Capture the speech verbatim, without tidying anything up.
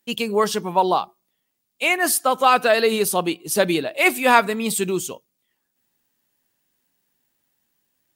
seeking worship of Allah. إِنْ اسْتَطَعْتَ إِلَيْهِ سَبِيلًا, if you have the means to do so.